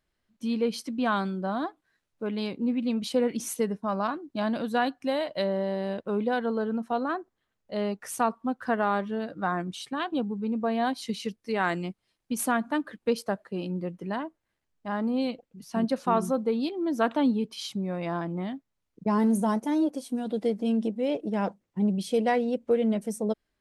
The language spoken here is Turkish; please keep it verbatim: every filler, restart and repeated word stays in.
ciddileşti bir anda. Böyle ne bileyim bir şeyler istedi falan. Yani özellikle e, öğle aralarını falan e, kısaltma kararı vermişler. Ya bu beni bayağı şaşırttı yani. Bir saatten kırk beş dakikaya indirdiler. Yani sence Kesinlikle. fazla değil mi? Zaten yetişmiyor yani. Yani zaten yetişmiyordu dediğin gibi, ya hani bir şeyler yiyip böyle nefes